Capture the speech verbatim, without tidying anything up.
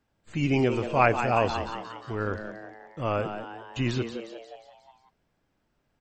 feeding of the five thousand, where uh, Jesus